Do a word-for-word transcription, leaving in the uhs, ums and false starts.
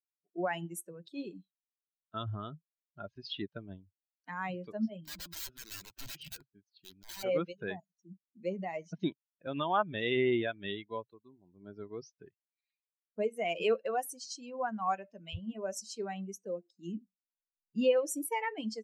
o Ainda Estou Aqui? Aham, uhum, assisti também. Ah, eu Tô... também. Assisti, né? Eu é, gostei. Verdade, verdade. Assim, eu não amei, amei igual todo mundo, mas eu gostei. Pois é, eu, eu assisti o Anora também, eu assisti o Ainda Estou Aqui, e eu, sinceramente,